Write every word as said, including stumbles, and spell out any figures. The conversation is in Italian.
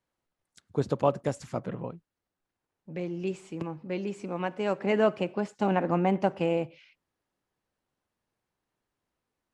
questo podcast fa per voi. Bellissimo, bellissimo Matteo, credo che questo è un argomento che